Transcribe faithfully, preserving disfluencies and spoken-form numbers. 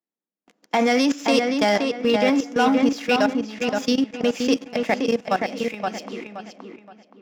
Analysts said that Sweden's long history of democracy makes it attractive for the extremist group.